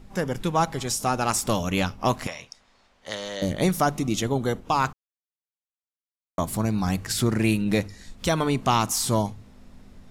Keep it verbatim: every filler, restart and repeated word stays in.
per Tupac c'è stata la storia, ok. Eh, e infatti dice comunque Pac, microfono e mic sul ring, chiamami pazzo.